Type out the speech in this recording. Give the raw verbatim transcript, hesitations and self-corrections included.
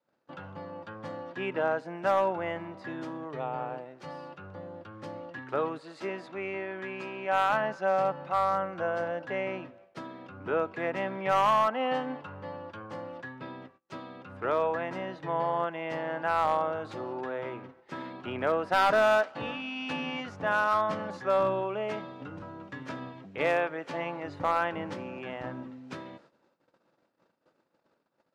He doesn't know when to rise. He closes his weary eyes upon the day. Look at him yawning, throwing his morning hours away. He knows how to ease down slowly. Everything is fine in the end.